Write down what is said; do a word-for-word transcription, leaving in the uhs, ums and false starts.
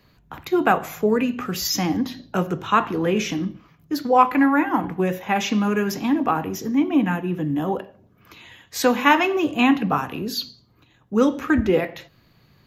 Up to about forty percent of the population is walking around with Hashimoto's antibodies, and they may not even know it. So having the antibodies will predict